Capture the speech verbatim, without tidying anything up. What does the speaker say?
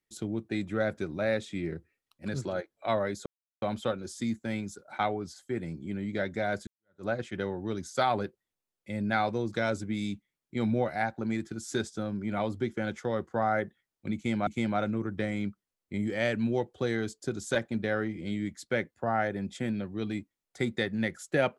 to what they drafted last year. And it's mm-hmm. like, all right, so, so I'm starting to see things, how it's fitting. You know, you got guys who last year that were really solid. And now those guys will be, you know, more acclimated to the system. You know, I was a big fan of Troy Pride when he came out, came out of Notre Dame. And you add more players to the secondary and you expect Pride and Chin to really take that next step.